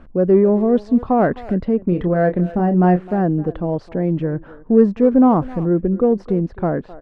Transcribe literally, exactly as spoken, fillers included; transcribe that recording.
Whether your horse and cart can take me to where I can find my friend, the tall stranger, who was driven off in Reuben Goldstein's cart.